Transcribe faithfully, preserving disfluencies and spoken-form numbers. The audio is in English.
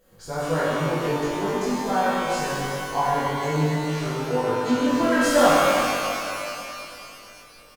So that's right, you will get twenty-five percent off of any t-shirt order. You can put it stuff.